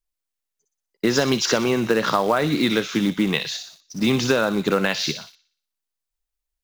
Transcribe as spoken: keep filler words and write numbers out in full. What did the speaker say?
És a mig camí entre Hawaii i les Filipines, dins de la Micronèsia.